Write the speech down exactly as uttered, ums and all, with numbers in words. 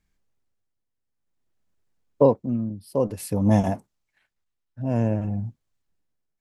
そう、うん、そうですよね。ええ、